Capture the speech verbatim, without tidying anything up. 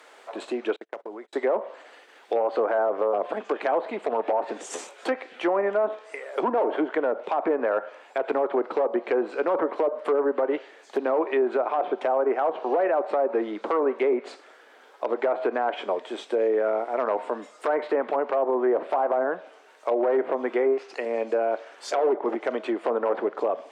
to Steve just a couple of weeks ago. We'll also have uh, Frank Burkowski, former Boston Celtic, joining us. Who knows who's going to pop in there at the Northwood Club, because a Northwood Club, for everybody to know, is a hospitality house right outside the pearly gates of Augusta National. Just a, uh, I don't know, from Frank's standpoint, probably a five iron away from the gates, and uh, all week we'll be coming to you from the Northwood Club.